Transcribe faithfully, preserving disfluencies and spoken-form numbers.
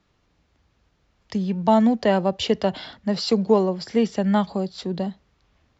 ты ебанутая вообще то на всю голову слейся нахуй отсюда